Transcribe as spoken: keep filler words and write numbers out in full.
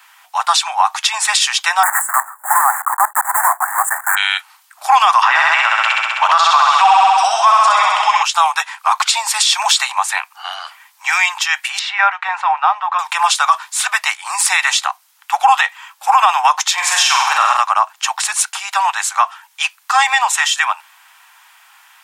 私もワクチン接種してないですが、コロナにかかったことはありません。えー、コロナが流行っていた時、私はにど抗がん剤を投与したのでワクチン接種もしていません。うん、入院中 ピーシーアール 検査を何度か受けましたが、全て陰性でした。ところでコロナのワクチン接種を受けた方から直接聞いたのですが、いっかいめの接種では